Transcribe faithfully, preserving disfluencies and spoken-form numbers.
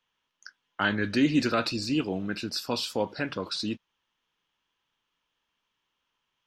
Eine Dehydratisierung mittels Phosphorpentoxid